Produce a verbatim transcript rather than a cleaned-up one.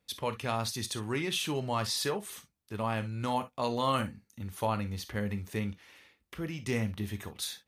This podcast is to reassure myself that I am not alone in finding this parenting thing pretty damn difficult.